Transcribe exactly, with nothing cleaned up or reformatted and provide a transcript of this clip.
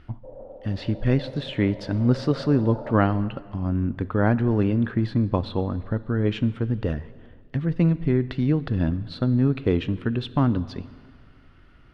as he paced the streets and listlessly looked round on the gradually increasing bustle and preparation for the day, everything appeared to yield to him some new occasion for despondency.